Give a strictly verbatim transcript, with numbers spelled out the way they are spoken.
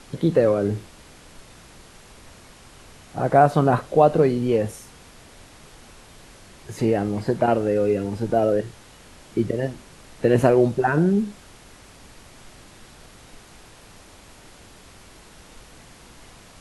Quita igual. Acá son las cuatro y diez. Sí, almorcé tarde hoy, almorcé tarde. ¿Y tenés, tenés algún plan?